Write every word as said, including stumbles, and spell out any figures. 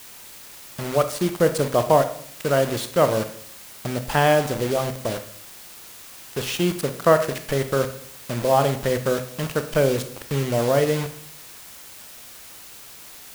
And what secrets of the heart should I discover on the pads of a young clerk? The sheets of cartridge paper and blotting paper interposed between my writing